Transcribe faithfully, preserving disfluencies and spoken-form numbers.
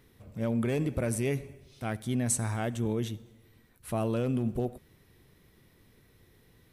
É um grande prazer estar aqui nessa rádio hoje, falando um pouco